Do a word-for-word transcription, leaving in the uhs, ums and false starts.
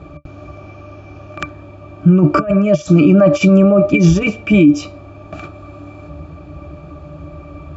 Ну, конечно, иначе не мог и жить пить.